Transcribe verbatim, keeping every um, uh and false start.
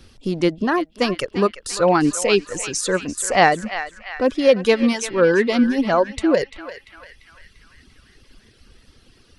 He did not think it looked so unsafe as the servant said, but he had given his word and he held to it.